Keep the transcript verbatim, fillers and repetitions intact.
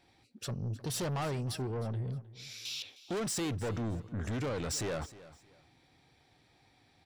Som, det ser meget ens ud over det hele. Uanset hvor du lytter eller ser